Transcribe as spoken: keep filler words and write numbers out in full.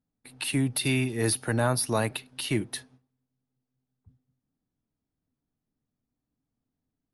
Qt is pronounced like cute.